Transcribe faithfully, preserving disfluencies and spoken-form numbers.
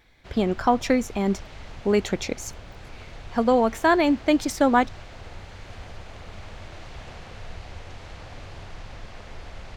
European cultures and literatures. Hello, Oksana, and thank you so much